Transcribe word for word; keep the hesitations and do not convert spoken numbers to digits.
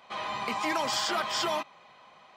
If you don't shut your